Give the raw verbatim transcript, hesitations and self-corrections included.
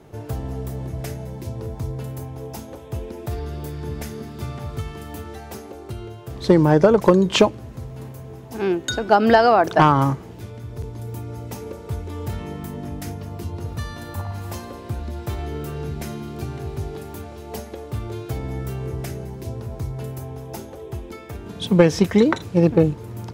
So ఈ మైదాలో కొంచెం so gum లాగా వాడతా. సో బేసిక్లీ ఇది